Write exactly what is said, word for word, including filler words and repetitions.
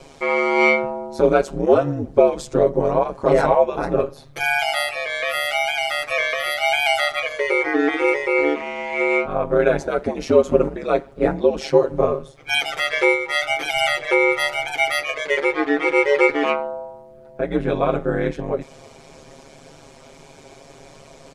So that's one bow stroke going all across yeah, all those I notes. Oh, very nice. Now, can you show us what it would be like yeah. in little short bows? That gives you a lot of variation. What you